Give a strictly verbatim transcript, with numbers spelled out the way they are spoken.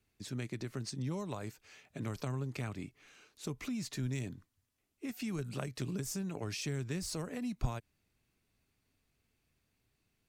who make a difference in your life and Northumberland County. So please tune in. If you would like to listen or share this or any podcast,